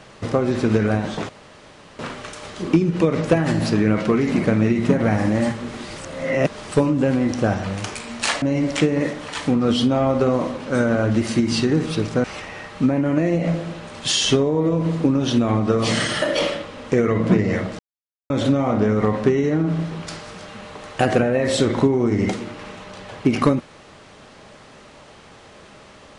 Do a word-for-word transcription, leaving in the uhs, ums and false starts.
A proposito della importanza di una politica mediterranea, è fondamentale, veramente uno snodo eh, difficile, certo, ma non è solo uno snodo europeo, uno snodo europeo attraverso cui il